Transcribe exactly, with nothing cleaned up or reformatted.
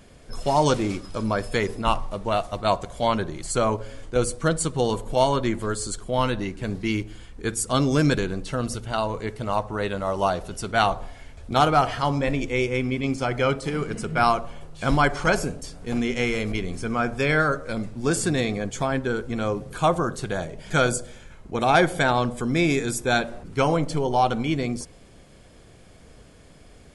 quality of my faith, not about, about the quantity. So those principle of quality versus quantity can be, it's unlimited in terms of how it can operate in our life. It's about, not about how many A A meetings I go to, it's about, am I present in the A A meetings? Am I there um, listening and trying to, you know, cover today? Because what I've found for me is that going to a lot of meetings,